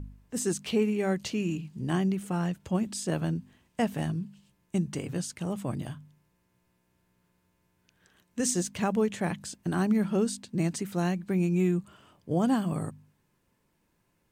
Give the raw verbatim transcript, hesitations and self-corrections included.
This is K D R T ninety-five point seven F M in Davis, California. This is Cowboy Tracks, and I'm your host, Nancy Flagg, bringing you one hour